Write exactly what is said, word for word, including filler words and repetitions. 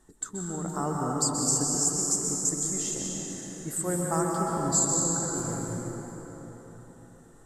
Two more albums will see the sixth execution before embarking on a solo career.